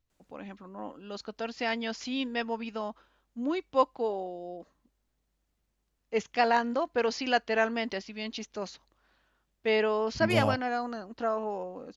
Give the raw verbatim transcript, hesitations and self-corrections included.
Por ejemplo, ¿no? Los catorce años sí me he movido muy poco escalando, pero sí lateralmente, así bien chistoso. Pero sabía, Ya. bueno, era una- un trabajo